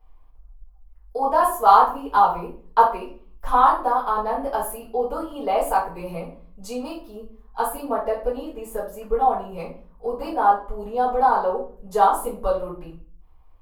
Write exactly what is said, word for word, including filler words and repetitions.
ਉਹਦਾ ਸਵਾਦ ਵੀ ਆਵੇ ਅਤੇ ਖਾਣ ਦਾ ਆਨੰਦ ਅਸੀਂ ਉਦੋਂ ਹੀ ਲੈ ਸਕਦੇ ਹਾਂ ਜਿਵੇਂ ਕਿ ਅਸੀਂ ਮਟਰ ਪਨੀਰ ਦੀ ਸਬਜ਼ੀ ਬਣਾਉਣੀ ਹੈ ਉਹਦੇ ਨਾਲ ਪੂਰੀਆਂ ਬਣਾ ਲਓ ਜਾਂ ਸਿੰਪਲ ਰੋਟੀ।